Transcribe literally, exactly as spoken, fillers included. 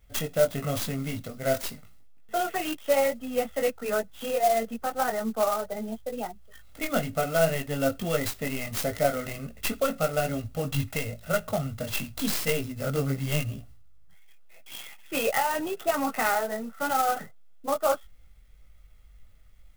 accettato il nostro invito, grazie. Sono felice di essere qui oggi e di parlare un po' delle mie esperienze. Prima di parlare della tua esperienza, Caroline, ci puoi parlare un po' di te? Raccontaci, chi sei, da dove vieni? Sì, uh, mi chiamo Caroline, sono molto